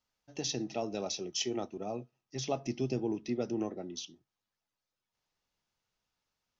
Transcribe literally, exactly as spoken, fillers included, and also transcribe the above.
L'aspecte central de la selecció natural és l'aptitud evolutiva d'un organisme.